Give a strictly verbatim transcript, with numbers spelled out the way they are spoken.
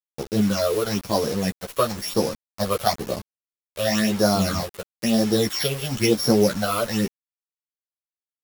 in the, what do they call it, in like the front of the store of a Taco Bell. And, uh, and they're exchanging gifts and whatnot, and